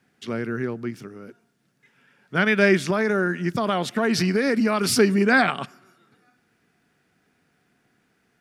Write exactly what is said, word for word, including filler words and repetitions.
later, he'll be through it. ninety days later, you thought I was crazy then, you ought to see me now.